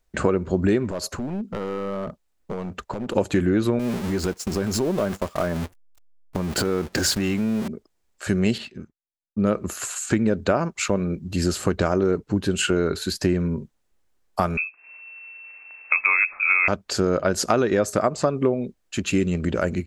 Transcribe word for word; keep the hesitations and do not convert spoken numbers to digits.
vor dem Problem was tun äh, und kommt auf die Lösung, wir setzen seinen Sohn einfach ein. Und äh, deswegen für mich ne, fing ja da schon dieses feudale putinsche System an. Hat äh, als allererste Amtshandlung Tschetschenien wieder eingegeben.